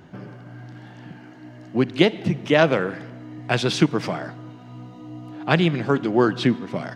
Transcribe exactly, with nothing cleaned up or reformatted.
would get together as a super fire. I hadn't even heard the word super fire.